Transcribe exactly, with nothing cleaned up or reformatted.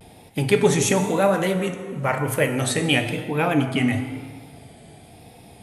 ¿En qué posición jugaba David Barrufet? No sé ni a qué jugaba ni quién es.